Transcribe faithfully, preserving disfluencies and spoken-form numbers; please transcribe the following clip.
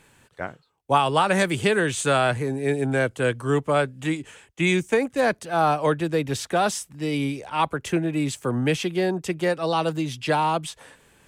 guys. Wow, a lot of heavy hitters uh, in, in in that uh, group. Uh, do do you think that, uh, or did they discuss the opportunities for Michigan to get a lot of these jobs?